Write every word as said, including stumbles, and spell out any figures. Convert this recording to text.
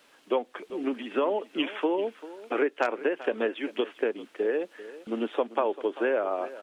Donc, nous disons, il faut retarder ces mesures d'austérité. Nous ne sommes pas opposés à